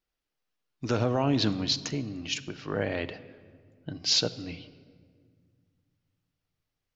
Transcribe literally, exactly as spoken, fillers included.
The horizon was tinged with red, and suddenly